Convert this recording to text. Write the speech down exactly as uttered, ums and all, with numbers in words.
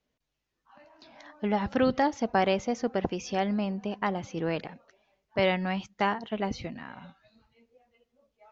La fruta se parece superficialmente a la ciruela, pero no está relacionada.